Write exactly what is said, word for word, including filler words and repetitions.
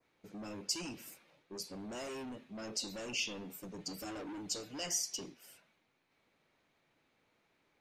motif was the main motivation for the development of less teeth.